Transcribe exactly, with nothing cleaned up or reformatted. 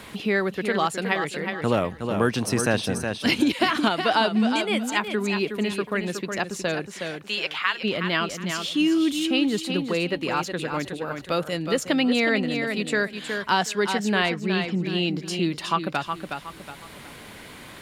Here with Richard Lawson. Hi, Richard. Hello. Hello. Emergency, Emergency session. session. yeah, but uh, minutes, minutes after we after finished we recording this week's episode, this episode, the Academy announced, announced huge changes to the way that the Oscars are going to work, both in this coming year and in the future. Uh, so Richard and I reconvened to talk about